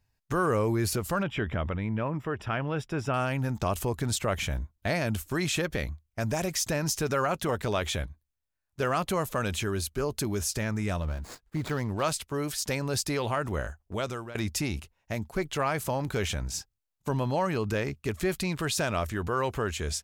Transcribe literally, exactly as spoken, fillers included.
Burrow is a furniture company known for timeless design and thoughtful construction, and free shipping, and that extends to their outdoor collection. Their outdoor furniture is built to withstand the elements, featuring rust-proof stainless steel hardware, weather-ready teak, and quick-dry foam cushions. For Memorial Day, get fifteen percent off your Burrow purchase